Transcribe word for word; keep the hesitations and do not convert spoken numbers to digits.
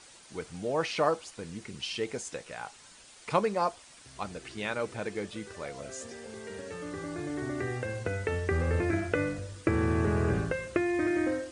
with more sharps than you can shake a stick at. Coming up on the Piano Pedagogy playlist.